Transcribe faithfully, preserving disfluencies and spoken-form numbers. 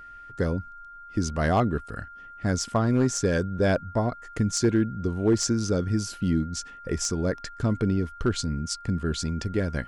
Well, his biographer, has finally said that Bach considered the voices of his fugues a select company of persons conversing together.